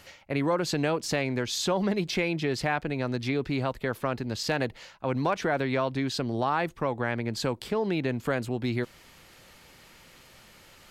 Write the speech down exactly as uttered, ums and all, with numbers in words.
And he wrote us a note saying there's so many changes happening on the G O P healthcare front in the Senate. I would much rather y'all do some live programming, and so Kilmeade and friends will be here.